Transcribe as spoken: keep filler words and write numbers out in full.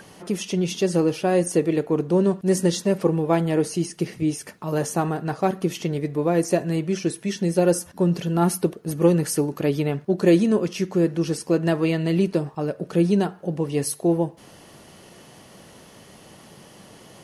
На Харківщині ще залишається біля кордону незначне формування російських військ, але саме на Харківщині відбувається найбільш успішний зараз контрнаступ Збройних сил України. Україну очікує дуже складне воєнне літо, але Україна обов'язково